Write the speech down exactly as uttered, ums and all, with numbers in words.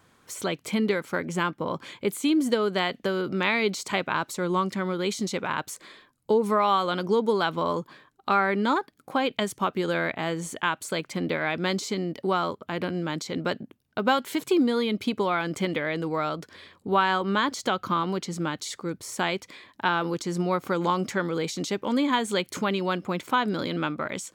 like Tinder, for example, it seems though that the marriage type apps or long-term relationship apps overall on a global level are not quite as popular as apps like Tinder. I mentioned, well, I don't mention, but about fifty million people are on Tinder in the world, while Match dot com, which is Match Group's site, um, which is more for long-term relationship, only has like twenty-one point five million members.